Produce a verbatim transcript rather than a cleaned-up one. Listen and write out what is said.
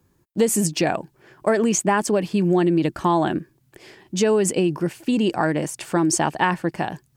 This is Joe, or at least that's what he wanted me to call him. Joe is a graffiti artist from South Africa.